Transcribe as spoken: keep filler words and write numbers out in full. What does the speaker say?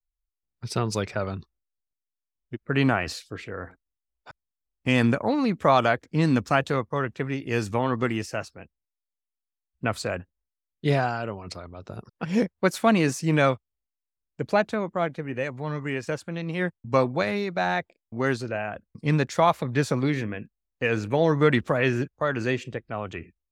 It sounds like heaven. Be pretty nice for sure. And the only product in the plateau of productivity is vulnerability assessment. Enough said. Yeah, I don't want to talk about that. What's funny is, you know, the plateau of productivity, they have vulnerability assessment in here, but way back, where's it at? In the trough of disillusionment is vulnerability prioritization technology.